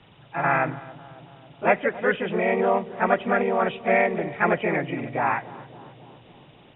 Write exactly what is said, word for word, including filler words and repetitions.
Um, electric versus manual, how much money you want to spend and how much energy you got.